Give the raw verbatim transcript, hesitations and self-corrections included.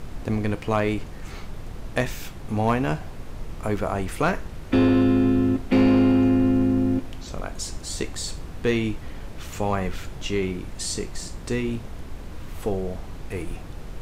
Then we're going to play F minor over A flat. So that's six B, five G, six D, four E.